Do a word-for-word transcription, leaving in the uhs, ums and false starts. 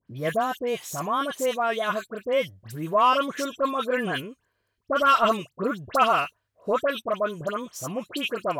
यदा ते समानसेवायाः कृते द्विवारं शुल्कम् अगृह्णन् तदा अहं क्रुद्धः होटेल् प्रबन्धनं सम्मुखीकृतवान्।